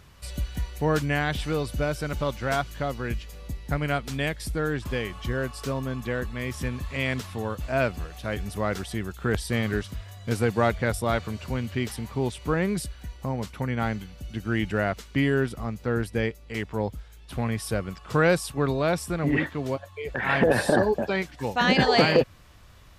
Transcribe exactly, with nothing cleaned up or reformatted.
For Nashville's best N F L draft coverage, coming up next Thursday, Jared Stillman, Derek Mason, and forever Titans wide receiver Chris Sanders as they broadcast live from Twin Peaks in Cool Springs, home of twenty-nine degree draft beers, on Thursday, April twenty-seventh. Chris, we're less than a week away. I'm so thankful. Finally. I'm